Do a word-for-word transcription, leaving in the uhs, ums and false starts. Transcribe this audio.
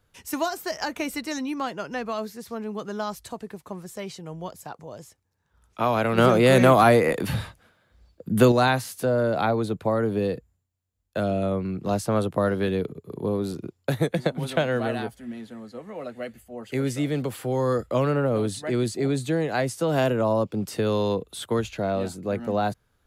So what's the... Okay, so Dylan, you might not know, but I was just wondering what the last topic of conversation on WhatsApp was. Oh, I don't know. Yeah, no, I... The last uh, I was a part of it, um, last time I was a part of it, it what was... I'm was it trying to right remember. After Main Zone was over, or like right before? It was even before... Oh, no, no, no. It was, right it was, it was during... I still had it all up until Scorch Trials, yeah, like the last...